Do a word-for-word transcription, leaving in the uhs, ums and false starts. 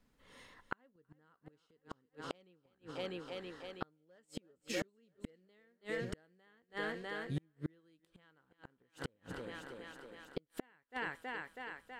I would not wish it on anyone, anyone, anyone, any, unless you have truly been there, there, done that, done that. You really cannot understand. In fact, fact, fact, fact, fact.